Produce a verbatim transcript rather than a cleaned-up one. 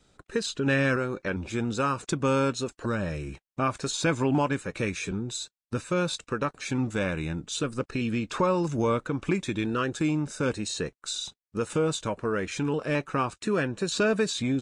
piston aero engines after birds of prey. After several modifications, the first production variants of the P V twelve were completed in nineteen thirty-six. The first operational aircraft to enter service used